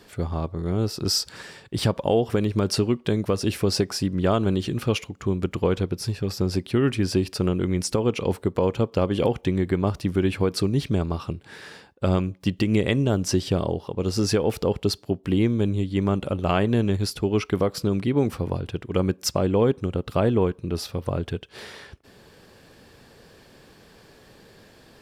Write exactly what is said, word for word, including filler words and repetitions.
für habe. Gell? Es ist, ich habe auch, wenn ich mal zurückdenke, was ich vor sechs, sieben Jahren, wenn ich Infrastrukturen betreut habe, jetzt nicht aus einer Security-Sicht, sondern irgendwie ein Storage aufgebaut habe, da habe ich auch Dinge gemacht, die würde ich heute so nicht mehr machen. Ähm, die Dinge ändern sich ja auch, aber das ist ja oft auch das Problem, wenn hier jemand alleine eine historisch gewachsene Umgebung verwaltet oder mit zwei Leuten oder drei Leuten das verwaltet.